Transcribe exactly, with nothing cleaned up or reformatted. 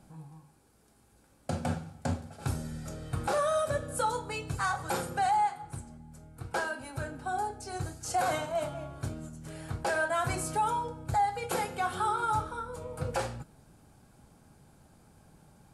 Mama told me I was best, argue and punch to the chest. Girl, now be strong, let me take you home.